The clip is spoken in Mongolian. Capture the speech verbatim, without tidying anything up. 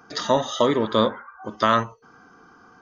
хоёр удаа удаан